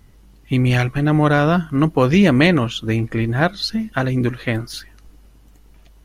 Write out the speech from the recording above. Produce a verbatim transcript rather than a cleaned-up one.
y mi alma enamorada no podía menos de inclinarse a la indulgencia.